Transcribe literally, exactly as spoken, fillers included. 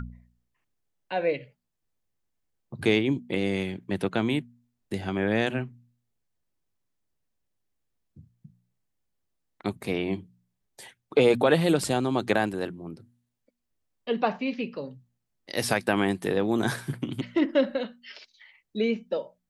A ver. Ok, eh, me toca a mí. Déjame ver. Ok. Eh, ¿cuál es el océano más grande del mundo? El Pacífico. Exactamente, de una. Listo.